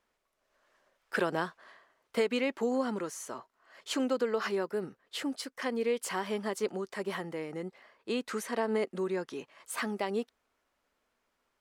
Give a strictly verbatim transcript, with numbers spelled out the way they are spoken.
그러나 대비를 보호함으로써 흉도들로 하여금 흉측한 일을 자행하지 못하게 한 데에는 이 두 사람의 노력이 상당히